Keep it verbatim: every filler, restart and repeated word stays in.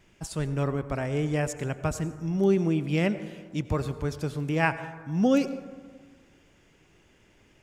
abrazo enorme para ellas, que la pasen muy muy bien y por supuesto es un día muy